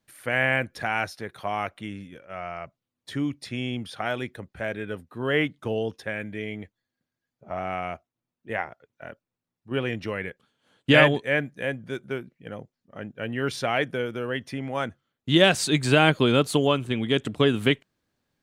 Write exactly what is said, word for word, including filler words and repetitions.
Fantastic hockey. Uh, two teams, highly competitive, great goaltending. Uh, yeah, I really enjoyed it. Yeah, and well, and, and the the you know on, on your side, the the right team won. Yes, exactly. That's the one thing we get to play the victory.